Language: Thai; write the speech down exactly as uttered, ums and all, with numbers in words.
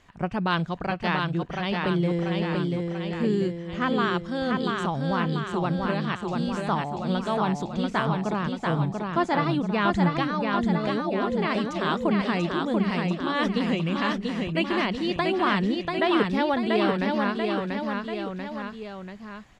รัฐบาลเขาประกาศหยุดให้ไปเลยคือถ้าลาเพิ่มอีกสองวันวันพฤหัสที่สองแล้วก็วันศุกร์ที่สามมกราคมก็จะได้หยุดยาวถึงเก้ายาวถึงเก้าวันน่าอิจฉาคนไทยที่เมืองไทยมากเลยนะคะในขณะที่ไต้หวันได้หยุดแค่วันเดียวนะคะ